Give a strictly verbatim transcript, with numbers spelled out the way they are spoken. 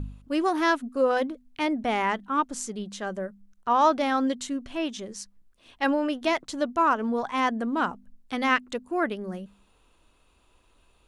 We will have good and bad opposite each other, all down the two pages, and when we get to the bottom we'll add them up and act accordingly.